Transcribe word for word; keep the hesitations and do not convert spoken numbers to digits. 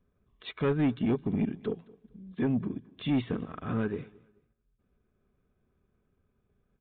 近づいてよく見ると、全部小さな穴で、